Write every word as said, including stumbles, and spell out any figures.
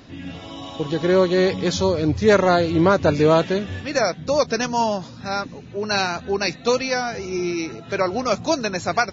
porque creo que eso entierra y mata el debate. Mira, todos tenemos uh, una, una historia, y, pero algunos esconden esa parte.